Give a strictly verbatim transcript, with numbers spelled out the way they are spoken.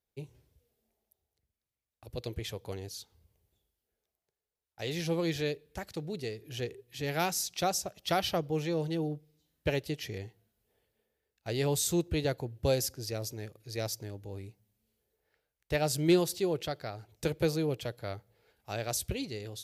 a potom prišiel koniec. A Ježiš hovorí, že tak to bude, že, že raz časa, čaša Božieho hnevu pretečie a jeho súd príde ako blesk z jasnej, z jasnej oblohy. Teraz milostivo čaká, trpezlivo čaká, ale raz príde jeho